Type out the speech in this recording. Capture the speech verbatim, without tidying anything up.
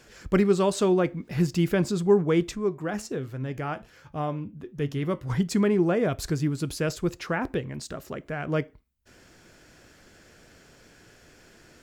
But he was also like, his defenses were way too aggressive, and they got, um, they gave up way too many layups because he was obsessed with trapping and stuff like that. Like,